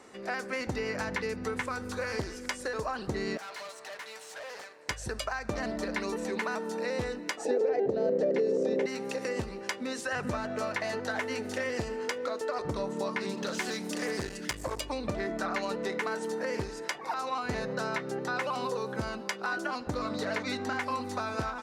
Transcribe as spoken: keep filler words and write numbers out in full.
Every day I did prefer grace. Say one day I must get the fame. Say back then they no feel my pain. Say right now that they see the game. Me say if I don't enter the game, got talk up for industry gate. Open gate, I won't take my space. I want enter, I want Oakland. I don't come here with my own power.